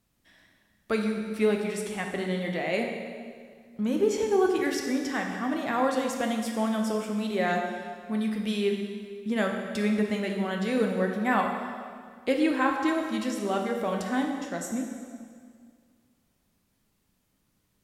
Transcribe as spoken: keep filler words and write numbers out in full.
but you feel like you just can't fit it in your day, maybe take a look at your screen time. How many hours are you spending scrolling on social media when you could be, you know, doing the thing that you want to do and working out? If you have to, if you just love your phone time, trust me,